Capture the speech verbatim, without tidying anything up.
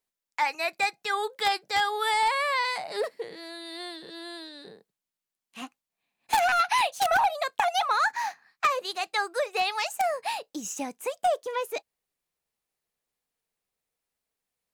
あなたってお方は。あ、あ、ひまわりの種もありがとうございます。一生ついていきます。